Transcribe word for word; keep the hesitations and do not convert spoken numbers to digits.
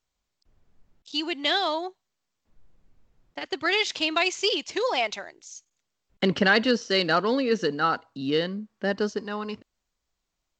he would know that the British came by sea, two lanterns. And can I just say, not only is it not Ian that doesn't know anything,